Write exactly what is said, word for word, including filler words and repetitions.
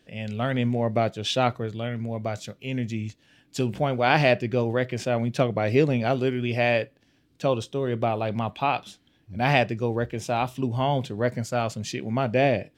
and learning more about your chakras, learning more about your energies, to the point where I had to go reconcile. When you talk about healing, I literally had told a story about like my pops, and I had to go reconcile. I flew home to reconcile some shit with my dad.